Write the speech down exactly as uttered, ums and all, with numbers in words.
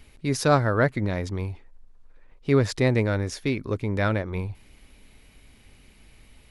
You saw her recognize me. He was standing on his feet looking down at me.